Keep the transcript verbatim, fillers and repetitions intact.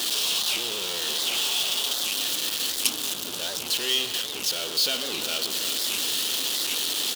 two thousand three, two thousand seven, two thousand